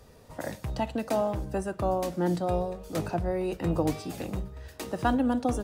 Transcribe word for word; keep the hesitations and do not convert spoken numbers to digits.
For technical, physical, mental, recovery, and goalkeeping. The fundamentals of